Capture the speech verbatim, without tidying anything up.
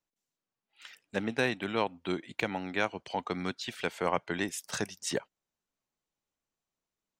La médaille de l'ordre de Ikhamanga reprend comme motif la fleur appelée strelitzia.